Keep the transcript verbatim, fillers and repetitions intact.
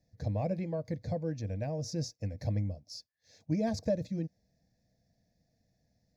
commodity market coverage and analysis in the coming months. We ask that if you